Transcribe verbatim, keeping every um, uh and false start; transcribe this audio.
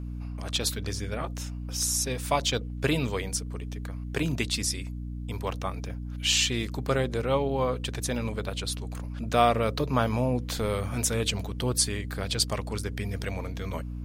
acestui deziderat se face prin voință politică, prin decizii importante. Și cu părere de rău, cetățenii nu ved acest lucru. Dar tot mai mult înțelegem cu toții că acest parcurs depinde în primul rând de noi.